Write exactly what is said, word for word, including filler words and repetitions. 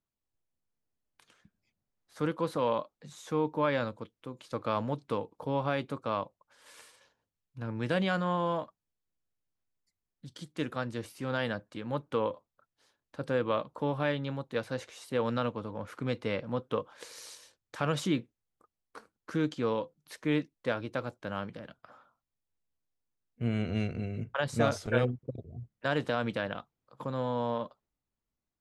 それこそ、証拠アイアの時とか、もっと後輩とか、なんか無駄にあの、生きってる感じは必要ないなっていう、もっと、例えば後輩にもっと優しくして、女の子とかも含めて、もっと楽しい空気を作ってあげたかったな、みたいな。うんうんうん。まあ、話はそれは、慣れたみたいな。この、